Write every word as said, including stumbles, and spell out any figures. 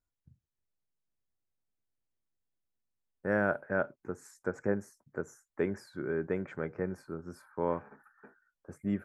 Ja, ja, das, das kennst, das denkst du, äh, denk ich mal, kennst du. Das ist vor, das lief